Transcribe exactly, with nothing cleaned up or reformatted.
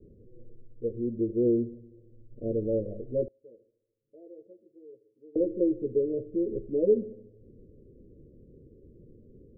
that he deserves out of our lives. Let's pray. Father, I thank you for the listening to bring us here this morning.